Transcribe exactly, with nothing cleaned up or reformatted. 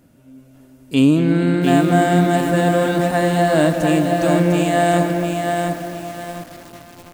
إنما مثل الحياة الدنيا